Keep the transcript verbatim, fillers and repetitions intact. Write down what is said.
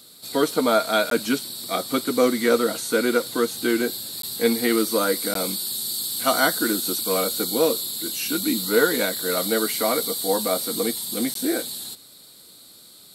First time I, I, I just I put the bow together, I set it up for a student, and he was like, um, how accurate is this bow? And I said, well, it, it should be very accurate. I've never shot it before, but I said, let me let me see it.